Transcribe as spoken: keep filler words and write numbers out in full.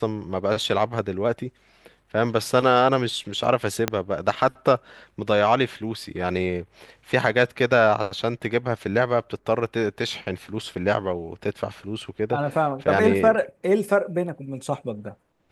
ما بقاش يلعبها دلوقتي. فاهم؟ بس انا انا مش مش عارف اسيبها بقى، ده حتى مضيعلي فلوسي يعني. في حاجات كده عشان تجيبها في اللعبة بتضطر ت- تشحن فلوس في اللعبة وتدفع فلوس وكده. انا فاهمك. طب ايه فيعني الفرق ايه الفرق بينك وبين صاحبك ده؟